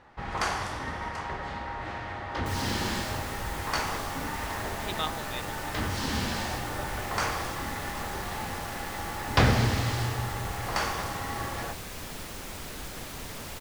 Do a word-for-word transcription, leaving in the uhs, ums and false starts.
más o menos.